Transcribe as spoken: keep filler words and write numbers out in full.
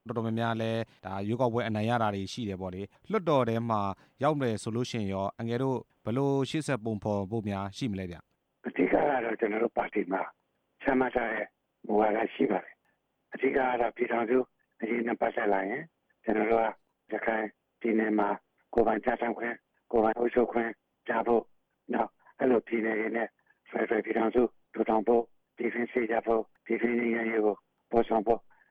တော်တော်များများလဲဒါရွေးကောက်ပွဲအနိုင်ရတာတွေရှိတယ်ပေါ့လေလွတ်တော်ထဲမှာရောက်မယ်ဆိုလို့ရှိရင်ရောအငယ်တို့ဘယ်လိုရှေ့ဆက်ပုံဖော်ဖို့များရှိမလဲဗျအဓိကကတော့ကျွန်တော်တို့ပါတီမှာဆမ်းမထားတဲ့မူဝါဒရှိပါတယ်အဓိကကတော့ပြည်ထောင်စုအရေးနဲ့ပတ်သက်လာရင်ကျွန်တော်တို့ကရခိုင်ပြည်နယ်မှာကိုယ်ပိုင်ကြားဆောင်ခွင့်ကိုယ်ပိုင်အုပ်ချုပ်ခွင့်ကြားဖို့နော်အဲ့လိုပြည်နယ်တွေနဲ့ဖက်ဒရယ်ပြည်ထောင်စုထူထောင်ဖို့ဒီဖင်းစေကြဖို့ဒီဖင်းရင်းရေးကိုပေါ်ဆောင်ဖို့